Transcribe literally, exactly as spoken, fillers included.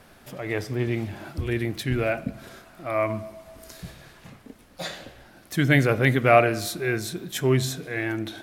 I guess leading leading to that, um, two things I think about is is choice and